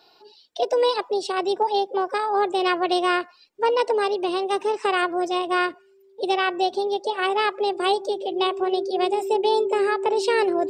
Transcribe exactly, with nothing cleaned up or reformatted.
कि तुम्हें अपनी शादी को एक मौका और देना पड़ेगा, वरना तुम्हारी बहन का घर खराब हो जाएगा। इधर आप देखेंगे कि आयरा अपने भाई के किडनैप होने की वजह से बेइंतहा परेशान होती